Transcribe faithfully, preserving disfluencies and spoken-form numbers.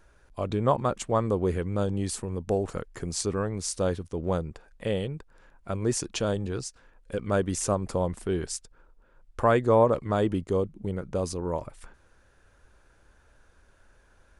I do not much wonder we have no news from the Baltic, considering the state of the wind, and, unless it changes, it may be some time first. Pray God it may be good when it does arrive.